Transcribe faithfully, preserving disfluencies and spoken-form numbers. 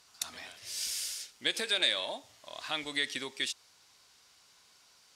아멘. 몇 해 전에요, 어, 한국의 기독교